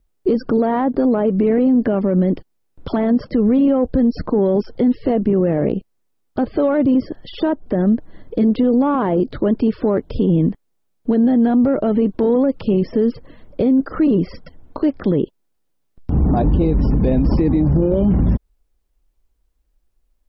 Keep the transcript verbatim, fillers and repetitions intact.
is glad the Liberian government plans to reopen schools in February. Authorities shut them in July twenty fourteen, when the number of Ebola cases increased quickly. My kids been sitting home.